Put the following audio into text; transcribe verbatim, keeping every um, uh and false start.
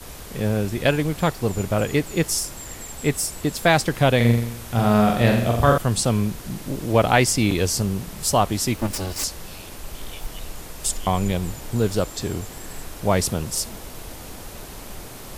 Uh, the editing, we've talked a little bit about it. it it's it's it's faster cutting, uh, and apart from some what I see as some sloppy sequences, strong and lives up to Weissman's